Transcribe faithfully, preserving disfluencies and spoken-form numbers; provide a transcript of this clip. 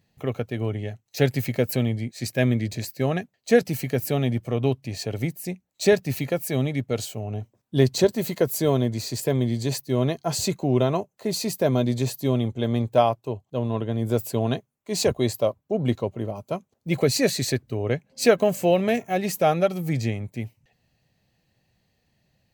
categorie: certificazioni di sistemi di gestione, certificazioni di prodotti e servizi, certificazioni di persone. Le certificazioni di sistemi di gestione assicurano che il sistema di gestione implementato da un'organizzazione, che sia questa pubblica o privata, di qualsiasi settore, sia conforme agli standard vigenti.